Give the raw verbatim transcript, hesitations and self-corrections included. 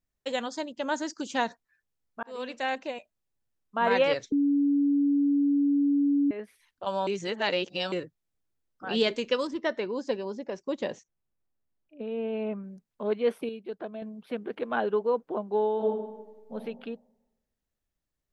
Ya no sé ni qué más escuchar. Tú ahorita que Mariet. Es como dices, Daré. ¿Y a ti qué música te gusta? ¿Qué música escuchas? Eh, oye, sí, yo también siempre que madrugo pongo musiquita.